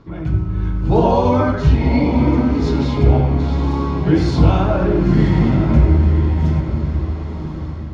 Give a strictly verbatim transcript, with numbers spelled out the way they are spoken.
For Jesus walks beside me.